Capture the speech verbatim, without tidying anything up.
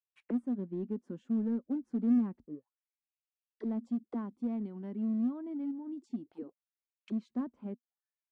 Bessere Wege zur Schule und zu den Märkten. La città tiene una riunione nel municipio. Die Stadt hält